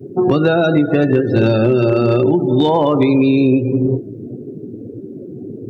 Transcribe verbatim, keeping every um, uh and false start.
وذلك جزاء الظالمين